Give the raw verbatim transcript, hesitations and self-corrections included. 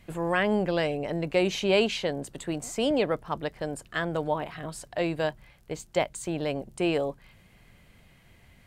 wrangling and negotiations between senior Republicans and the White House over this debt ceiling deal.